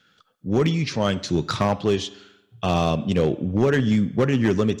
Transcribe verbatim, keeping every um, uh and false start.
What are you trying to accomplish? Um, you know, what are you, what are your limitations?